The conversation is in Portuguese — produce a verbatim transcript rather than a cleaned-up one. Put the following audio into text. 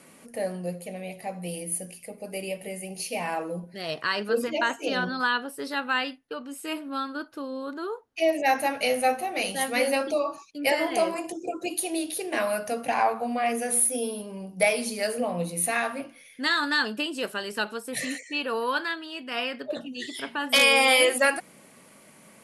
Lutando aqui na minha cabeça, o que que eu poderia presenteá-lo. É, aí você Porque passeando assim, lá, você já vai observando tudo exata exatamente, para mas ver o eu que tô te eu não tô interessa. muito para o piquenique não, eu tô para algo mais assim, dez dias longe, sabe? Não, não, entendi. Eu falei só que você se inspirou na minha ideia do piquenique para fazer. É, exatamente.